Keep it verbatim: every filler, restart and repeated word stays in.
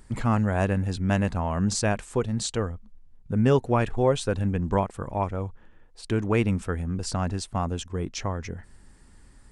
Conrad and his men-at-arms sat foot in stirrup. The milk-white horse that had been brought for Otto stood waiting for him beside his father's great charger.